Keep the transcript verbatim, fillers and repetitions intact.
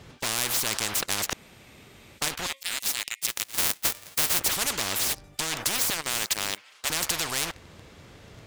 five seconds after. five point five seconds. That's a ton of buffs for a decent amount of time, and after the ring.